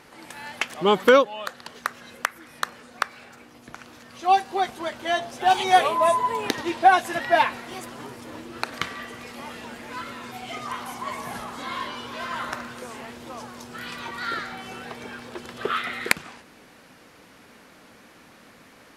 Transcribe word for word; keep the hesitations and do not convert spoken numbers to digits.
Come on, Phil. Short, quick to it, kid. Step the edge. Keep passing it back.